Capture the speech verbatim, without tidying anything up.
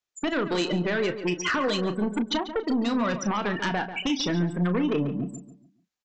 considerably in various retellings and subjected to numerous modern adaptations and readings.